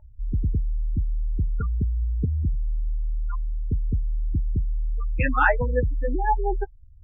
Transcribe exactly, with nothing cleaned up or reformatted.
Am I going to listen to that?